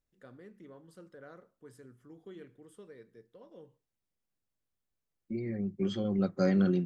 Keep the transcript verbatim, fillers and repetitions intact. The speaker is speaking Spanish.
y vamos a alterar pues el flujo y el curso de, de todo. Y incluso la cadena